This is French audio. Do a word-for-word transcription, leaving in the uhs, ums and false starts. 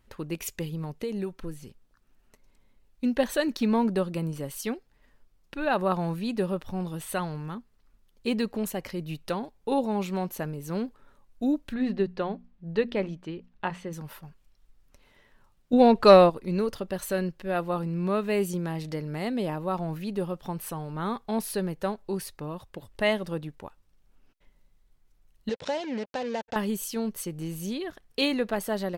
ou d'expérimenter l'opposé. Une personne qui manque d'organisation peut avoir envie de reprendre ça en main et de consacrer du temps au rangement de sa maison ou plus de temps de qualité à ses enfants. Ou encore, une autre personne peut avoir une mauvaise image d'elle-même et avoir envie de reprendre ça en main en se mettant au sport pour perdre du poids. Le problème n'est pas l'apparition de ces désirs et le passage à